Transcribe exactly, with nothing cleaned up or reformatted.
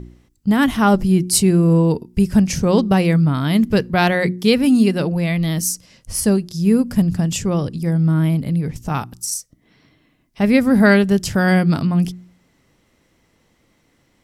not help you to be controlled by your mind, but rather giving you the awareness so you can control your mind and your thoughts. Have you ever heard of the term monkey?